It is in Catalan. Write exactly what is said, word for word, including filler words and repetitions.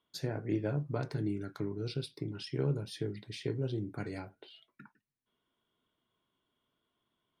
En la seva vida va tenir la calorosa estimació dels seus deixebles imperials.